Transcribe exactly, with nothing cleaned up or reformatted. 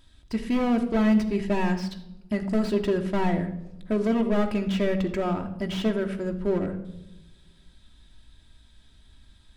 to feel if blinds be fast, and closer to the fire, her little rocking chair to draw, and shiver for the poor.